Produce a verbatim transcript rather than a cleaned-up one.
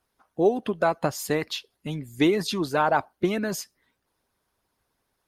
outro dataset em vez de usar apenas